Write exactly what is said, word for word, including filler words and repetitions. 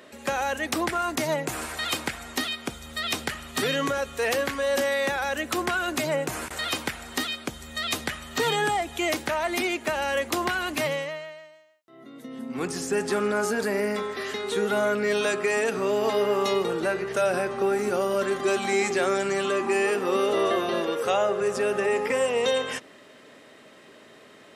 Car घुमांगे फिर मैं ते मेरे यार घुमांगे, फिर लेके काली कार घुमांगे। मुझसे जो नजरें चुराने लगे हो, लगता है कोई और गली जाने लगे हो। ख्वाब जो देखे